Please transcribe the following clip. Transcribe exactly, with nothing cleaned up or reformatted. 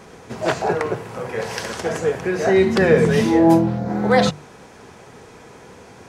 Okay. Good to see you too. See you.